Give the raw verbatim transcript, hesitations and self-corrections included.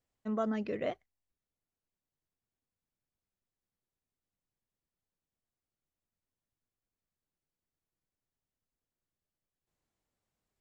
bana göre.